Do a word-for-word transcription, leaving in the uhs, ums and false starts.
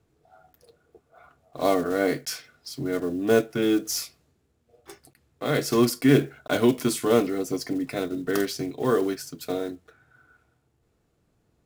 All right, so we have our methods. All right, so it looks good. I hope this runs, or else that's going to be kind of embarrassing or a waste of time.